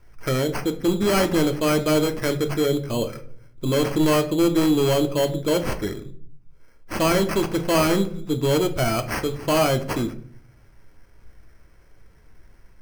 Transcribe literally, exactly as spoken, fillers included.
currents that can be identified by their temperature and color, the most remarkable being the one called the Gulf Stream. Science has defined the global paths of five chief